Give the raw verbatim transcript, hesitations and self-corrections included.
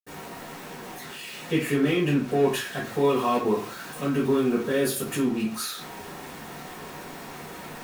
It remained in port at Pearl Harbor, undergoing repairs for two weeks.